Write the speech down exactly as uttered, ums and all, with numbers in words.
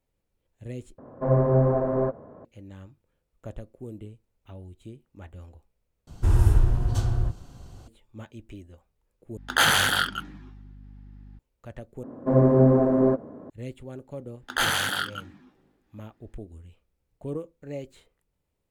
rech e nam kata kuonde aoche madongo ma ipidho kata kuonde rech wan kodo mang'eny ma opogore. Koro rech